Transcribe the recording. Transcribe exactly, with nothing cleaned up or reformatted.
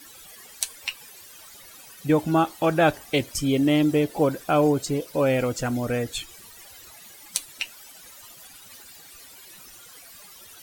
Jok ma odak e tie nembe kod aoche ohero chamo rech.